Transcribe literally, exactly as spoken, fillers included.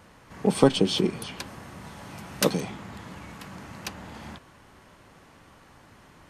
Oferta-se. Okay.